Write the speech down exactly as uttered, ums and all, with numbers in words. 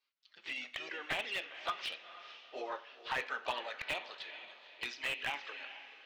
The Gudermannian function, or hyperbolic amplitude, is named after him.